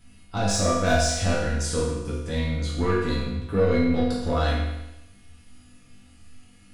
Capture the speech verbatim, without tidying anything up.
I saw vast caverns filled with the things working, growing, multiplying.